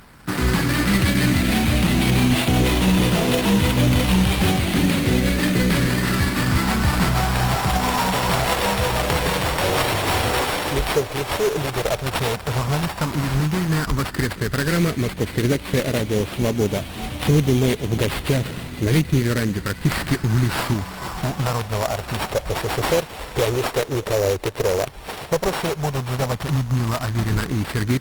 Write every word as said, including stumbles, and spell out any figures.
Недельное воскресная программа «Московская редакция Радио Свобода». Сегодня мы в гостях на летней веранде, практически в лесу, у народного артиста СССР, пианиста Николая Петрова. Вопросы будут задавать Людмила Аверина и Сергей